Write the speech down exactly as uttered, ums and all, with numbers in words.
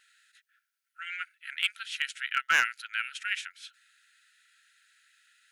Roman and English history abounds in illustrations.